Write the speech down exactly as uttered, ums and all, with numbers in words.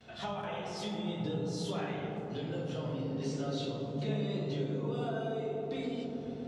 Hawaï, suivi de soirée, le neuf janvier, destination Quai Dieu.